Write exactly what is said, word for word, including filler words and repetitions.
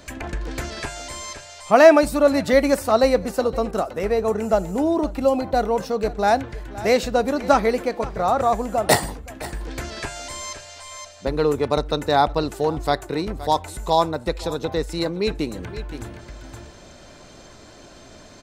ಹಳೆ ಮೈಸೂರಲ್ಲಿ ಜೆಡಿಎಸ್ ಅಲೆ ಎಬ್ಬಿಸಲು ತಂತ್ರ. ದೇವೇಗೌಡರಿಂದ ನೂರು ಕಿಲೋಮೀಟರ್ ರೋಡ್ ಶೋಗೆ ಪ್ಲಾನ್. ದೇಶದ ವಿರುದ್ಧ ಹೇಳಿಕೆ ಕೊಟ್ರ ರಾಹುಲ್ ಗಾಂಧಿ. ಬೆಂಗಳೂರಿಗೆ ಬರುತ್ತಂತೆ ಆಪಲ್ ಫೋನ್ ಫ್ಯಾಕ್ಟರಿ. ಫಾಕ್ಸ್ಕಾನ್ ಅಧ್ಯಕ್ಷರ ಜೊತೆ ಸಿಎಂ ಮೀಟಿಂಗ್.